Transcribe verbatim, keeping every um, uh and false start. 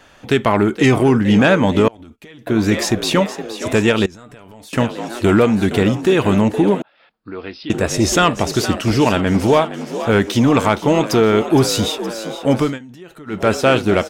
par le héros lui-même, en dehors de quelques exceptions, c'est-à-dire les interventions de l'homme de qualité, Renoncourt. Le récit est assez simple parce que c'est toujours la même voix euh, qui nous le raconte euh, aussi. On peut même dire que le passage de la